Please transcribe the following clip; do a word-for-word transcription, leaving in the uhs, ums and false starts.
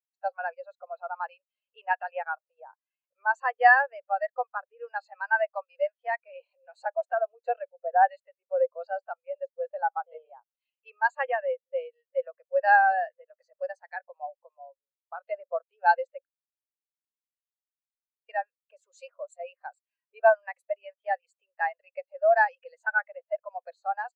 estas maravillosas como Sara Marín y Natalia García. Más allá de poder compartir una semana de convivencia que nos ha costado mucho recuperar este tipo de cosas también después de la pandemia. Y más allá de, de, de lo que pueda, de lo que se pueda sacar como, como parte deportiva de este, que sus hijos e hijas vivan una experiencia distinta, enriquecedora y que les haga crecer como personas,